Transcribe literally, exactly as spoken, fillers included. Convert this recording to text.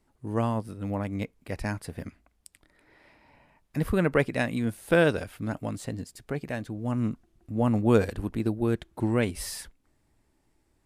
rather than what I can get, get out of him. And if we're going to break it down even further from that one sentence, to break it down to one, one word would be the word grace.